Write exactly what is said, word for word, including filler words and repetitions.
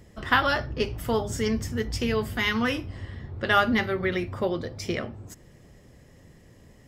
The palette, it falls into the teal family, but I've never really called it teal.